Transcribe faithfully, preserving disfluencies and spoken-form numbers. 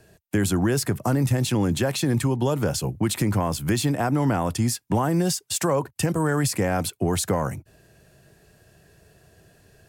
There's a risk of unintentional injection into a blood vessel, which can cause vision abnormalities, blindness, stroke, temporary scabs, or scarring.